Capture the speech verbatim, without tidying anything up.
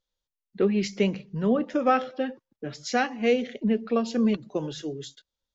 Do hiest tink ik noait ferwachte datst sa heech yn it klassemint komme soest.